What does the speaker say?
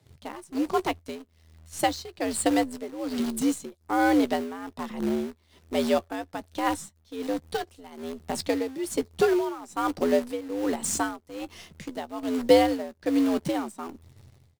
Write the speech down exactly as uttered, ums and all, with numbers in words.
vous me contactez. Sachez que le Sommet du vélo, je l'ai dit, c'est un événement par année, mais il y a un podcast qui est là toute l'année, parce que le but, c'est tout le monde ensemble pour le vélo, la santé, puis d'avoir une belle communauté ensemble.